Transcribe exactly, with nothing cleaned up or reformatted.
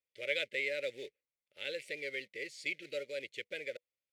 త్వరగా తయారవ్వు. ఆలస్యంగా వెళ్తే సీట్లు దొరకవని చెప్పాను కదా.